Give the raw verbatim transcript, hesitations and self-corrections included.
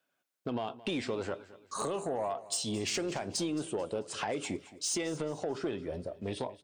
那么 D 说的是合伙企业生产经营所得采取先分后税的原则，没错。